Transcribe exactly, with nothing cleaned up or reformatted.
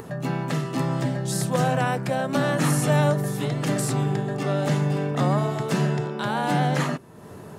Just what I got myself into, but all I